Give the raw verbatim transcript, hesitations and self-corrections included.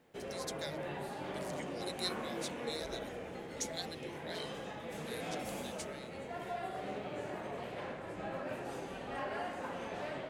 These two guys, because you want to get around some men that are trying to do it right and jump on that train.